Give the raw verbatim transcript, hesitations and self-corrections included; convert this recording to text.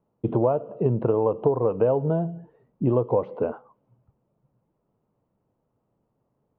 situat entre la Torre d'Elna i la costa.